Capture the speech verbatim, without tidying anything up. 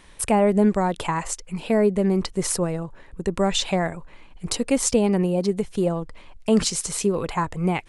scattered them broadcast, and harried them into the soil with a brush harrow, and took his stand on the edge of the field, anxious to see what would happen next.